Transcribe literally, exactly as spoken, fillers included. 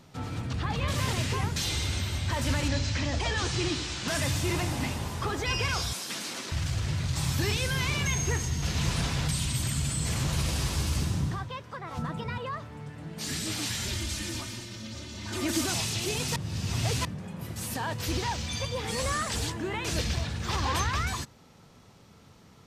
始まりの力、手の内に我がシルベストこじ開けろ。スリームエレメンツ。かけっこなら負けないよ。行くぞ。さあ次だ。やるなグレイブ。はあ